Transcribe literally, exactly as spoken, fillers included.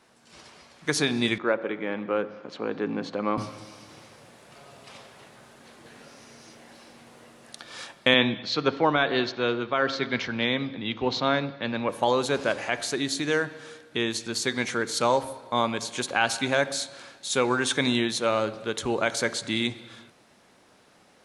I guess I didn't need to grep it again, but that's what I did in this demo. And so the format is the, the virus signature name, an equal sign, and then what follows it, that hex that you see there, is the signature itself. Um, it's just ASCII hex. So we're just going to use uh, the tool X X D